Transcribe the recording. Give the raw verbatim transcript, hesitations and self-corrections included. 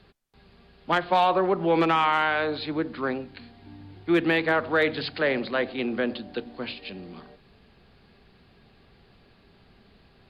My father would womanize, he would drink, he would make outrageous claims like he invented the question mark.